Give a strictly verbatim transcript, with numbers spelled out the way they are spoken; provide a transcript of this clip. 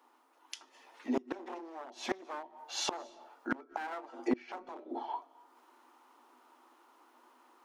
Les deux gagnants suivants sont Le Havre et Châteauroux.